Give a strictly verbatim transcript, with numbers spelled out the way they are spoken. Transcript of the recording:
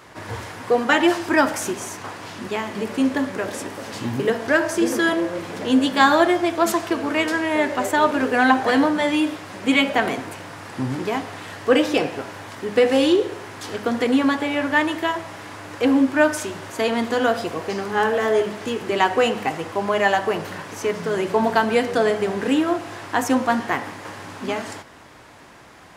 con varios proxies, ya, distintos proxies. Uh-huh. Y los proxies son indicadores de cosas que ocurrieron en el pasado pero que no las podemos medir directamente. Uh-huh. ¿Ya? Por ejemplo, el P P I, el contenido de materia orgánica, es un proxy sedimentológico que nos habla del, de la cuenca, de cómo era la cuenca, ¿cierto? De cómo cambió esto desde un río hacia un pantano, ¿ya?